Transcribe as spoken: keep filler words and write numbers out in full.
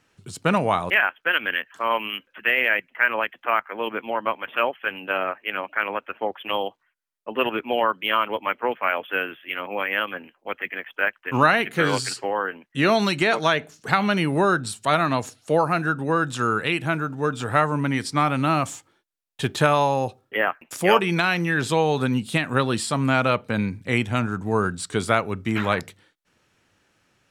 It's been a while. Yeah, it's been a minute. Um, today, I'd kind of like to talk a little bit more about myself and, uh, you know, kind of let the folks know a little bit more beyond what my profile says, you know, who I am and what they can expect and right, what they're looking for. And you only get like how many words, I don't know, four hundred words or eight hundred words or however many, it's not enough to tell yeah. forty-nine yep. years old, and you can't really sum that up in eight hundred words because that would be like